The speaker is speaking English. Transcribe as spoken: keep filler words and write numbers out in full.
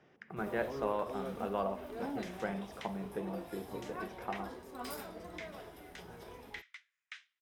My dad saw um, a lot of like, his friends commenting on Facebook that his car